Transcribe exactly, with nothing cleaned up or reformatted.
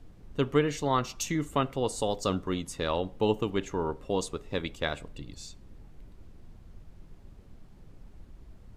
The British launched two frontal assaults on Breed's Hill, both of which were repulsed with heavy casualties.